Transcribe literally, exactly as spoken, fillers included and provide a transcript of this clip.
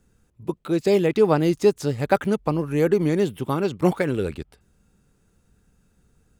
بہٕ کٲژیٛاہ لٹہ ونیے ژےٚ ژٕ ہیککھ نہٕ پنن ریڑٕ میٲنس دکانس برٛونٛہہ کنہ لٲگتھ؟